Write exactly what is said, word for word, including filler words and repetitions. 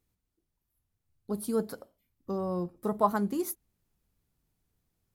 оці от е, пропагандисти,